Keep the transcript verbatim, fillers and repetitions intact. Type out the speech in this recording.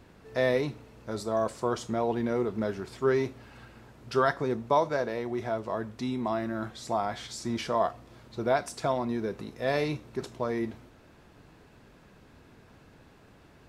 A as our first melody note of measure three. Directly above that A we have our D minor slash C sharp. So that's telling you that the A gets played